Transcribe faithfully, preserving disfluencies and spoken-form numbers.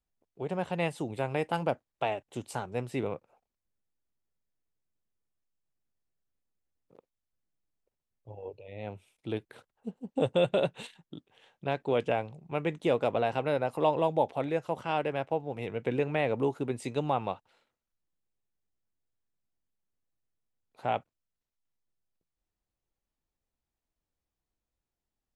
อุ้ยทำไมคะแนนสูงจังได้ตั้งแบบแปดจุดสามเต็มสิบแบบโอ้แดมลึกน่ากลัวจังมันเป็นเกี่ยวกับอะไรครับเนี่ยนะลองลองบอกพล็อตเรื่องคร่าวๆได้ไหมเพราะผมเห็นมันเป็นเรื่องแม่กับลูกคือเป็นซิงเกิลมัมเหรอครับ